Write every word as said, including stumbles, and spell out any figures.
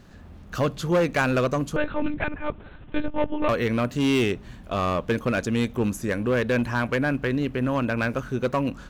เขาช่วยกันเราก็ต้องช่วยเขาเหมือนกันครับโดยเฉพาะพวกเราเองเนาะที่เอ่อเป็นคนอาจจะมีกลุ่มเสี่ยงด้วยเดินทางไปนั่นไปนี่ไปโน่นดังนั้นก็คือก็ต้อง